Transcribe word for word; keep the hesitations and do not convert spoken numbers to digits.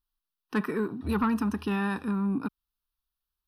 Tak, ja pamiętam takie